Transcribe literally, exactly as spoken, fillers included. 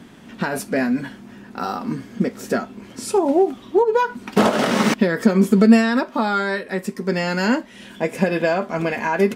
has been um, mixed up. So we'll be back. Here comes the banana part. I took a banana, I cut it up, I'm going to add it